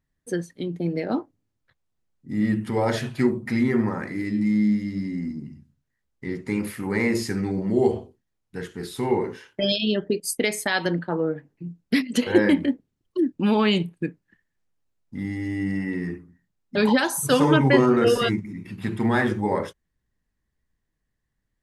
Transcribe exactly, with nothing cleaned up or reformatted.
entendeu? E tu acha que o clima, ele, ele tem influência no humor das pessoas? Tem, eu fico estressada no calor. É. Muito. E, e Eu qual a já sou estação uma do ano, pessoa. assim, que, que tu mais gosta?